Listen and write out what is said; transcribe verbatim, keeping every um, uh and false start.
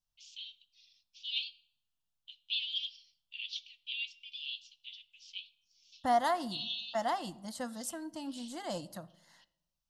passado foi a pior, eu acho que a pior experiência que eu já passei. Peraí, E peraí, deixa eu ver se eu entendi direito.